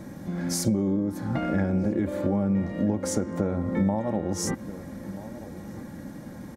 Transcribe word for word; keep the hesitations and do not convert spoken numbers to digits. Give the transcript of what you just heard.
smooth, and if one looks at the models,